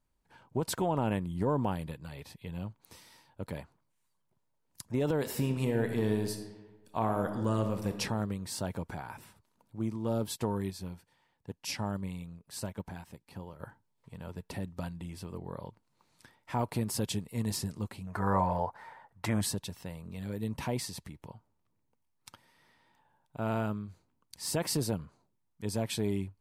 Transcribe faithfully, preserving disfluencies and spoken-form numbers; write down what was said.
what's going on in your mind at night, you know? Okay. The other theme here is our love of the charming psychopath. We love stories of the charming psychopathic killer, you know, the Ted Bundys of the world. How can such an innocent-looking girl do such a thing? You know, it entices people. Um, sexism is actually